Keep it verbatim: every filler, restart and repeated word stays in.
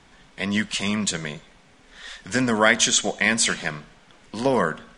and you came to me. Then the righteous will answer him, Lord,